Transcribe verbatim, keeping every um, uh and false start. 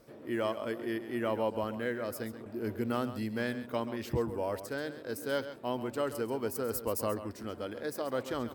իրավաբաններ, ասենք, գնան դիմեն կամ ինչ-որ վարձեն, այստեղ անվճար ձևով էսը սպասարկություն է տալի։ Այս առաջի